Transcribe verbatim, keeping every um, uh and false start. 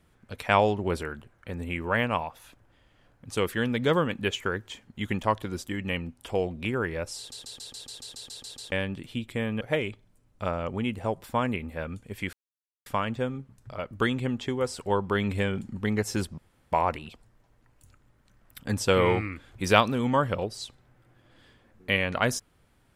a cowled wizard, and then he ran off. And so if you're in the government district, you can talk to this dude named Tolgirius, and he can, hey, uh, we need help finding him. If you find him, uh, bring him to us, or bring him, bring us his body. And so mm. he's out in the Umar Hills, and I